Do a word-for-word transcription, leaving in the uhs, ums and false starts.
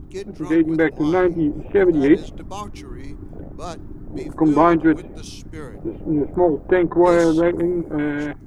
get drunk dating back to nineteen seventy-eight. Debauchery, but be combined with, with the, spirit. the small tank wire wagon. Uh,